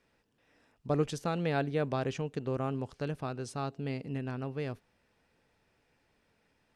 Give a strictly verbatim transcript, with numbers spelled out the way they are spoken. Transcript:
بلوچستان میں حالیہ بارشوں کے دوران مختلف حادثات میں ننانوے